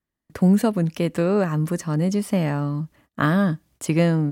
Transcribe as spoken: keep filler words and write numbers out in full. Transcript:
동서분께도 안부 전해주세요. 아, 지금